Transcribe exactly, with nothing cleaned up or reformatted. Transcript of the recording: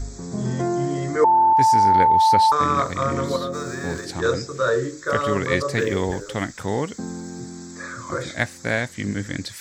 E, e meu... This is a little sus thing ah, that I use all the time. Essa daí, cara, Effectively, what it is, take your tonic chord, F there, if you move it into